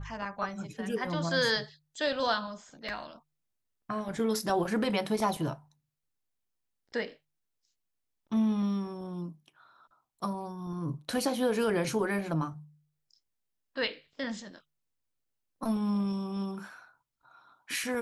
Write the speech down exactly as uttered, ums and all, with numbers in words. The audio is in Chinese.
太大关系，反正他就这种关系是坠落然后死掉了。啊，我坠落死掉，我是被别人推下去的。对，嗯嗯，推下去的这个人是我认识的吗？对，认识的。嗯，